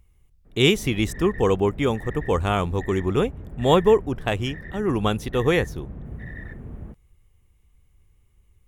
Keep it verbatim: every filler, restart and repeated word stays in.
এই ছিৰিজটোৰ পৰৱৰ্তী অংশটো পঢ়া আৰম্ভ কৰিবলৈ মই বৰ উৎসাহী আৰু ৰোমাঞ্চিত হৈ আছোঁ!